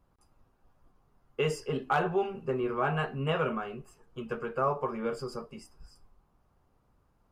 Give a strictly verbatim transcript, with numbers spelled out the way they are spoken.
Es el álbum de Nirvana Nevermind interpretado por diversos artistas.